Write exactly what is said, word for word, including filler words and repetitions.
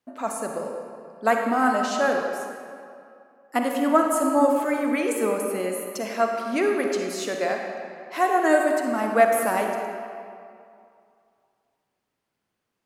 possible, like Marla shows. And if you want some more free resources to help you reduce sugar, head on over to my website